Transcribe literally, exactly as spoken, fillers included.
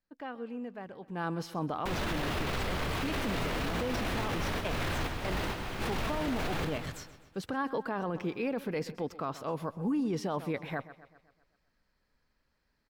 Caroline bij de opnames van de Alleskinderen. Deze vrouw is echt en volkomen oprecht. We spraken elkaar al een keer eerder voor deze podcast over hoe je jezelf weer her...